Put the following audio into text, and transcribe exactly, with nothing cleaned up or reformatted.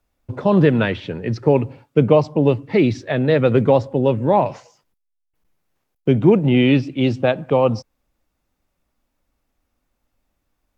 condemnation. It's called the gospel of peace and never the gospel of wrath. The good news is that God's